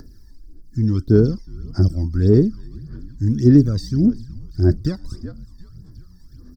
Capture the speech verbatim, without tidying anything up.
Une hauteur, un remblai, une élévation, un tertre.